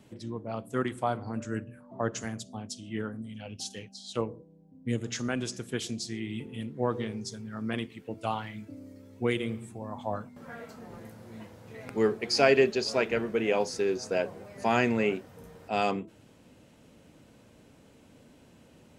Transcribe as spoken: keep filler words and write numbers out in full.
We do about thirty-five hundred heart transplants a year in the United States. So we have a tremendous deficiency in organs, and there are many people dying, waiting for a heart. We're excited, just like everybody else is, that finally um,